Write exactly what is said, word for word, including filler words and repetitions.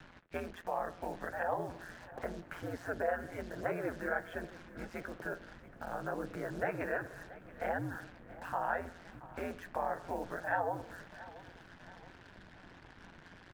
H bar over L, and P sub n in the negative direction is equal to, uh, that would be a negative n pi H bar over L